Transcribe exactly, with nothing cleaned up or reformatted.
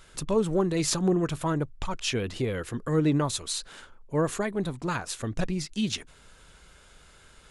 Suppose one day someone were to find a potsherd here from early Knossos, or a fragment of glass from Pepys, Egypt.